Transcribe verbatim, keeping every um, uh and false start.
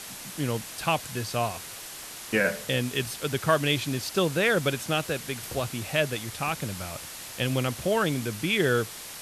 you know, topped this off. Yeah. And it's the carbonation is still there, but it's not that big fluffy head that you're talking about. And when I'm pouring the beer,